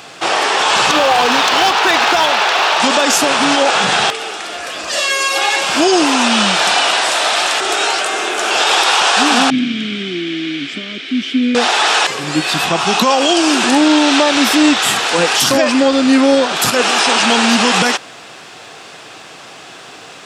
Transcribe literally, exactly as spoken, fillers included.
Oh, le gros takedown de Baïsangour. Ouh. Ouh. Ça a touché. Des petits frappes au corps. Ouh. Ouh, magnifique. Ouais, changement de niveau. Très bon changement de niveau de Baïsangour.